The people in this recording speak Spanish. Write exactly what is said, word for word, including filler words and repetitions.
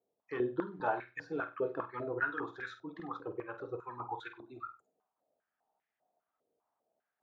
El Dundalk es el actual campeón logrando los tres últimos campeonatos de forma consecutiva.